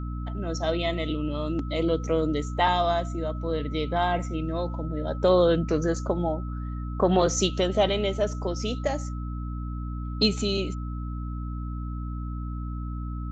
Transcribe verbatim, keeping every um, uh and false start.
no sabían el uno, el otro dónde estaba, si iba a poder llegar, si no, cómo iba todo. Entonces como, como sí pensar en esas cositas y sí